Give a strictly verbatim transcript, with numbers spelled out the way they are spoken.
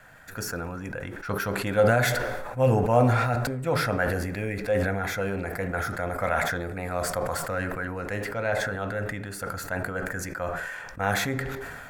Köszönöm az ideig. Sok-sok híradást. Valóban, hát gyorsan megy az idő, itt egyre mással jönnek egymás után a karácsonyok. Néha azt tapasztaljuk, hogy volt egy karácsony, adventi időszak, aztán következik a másik.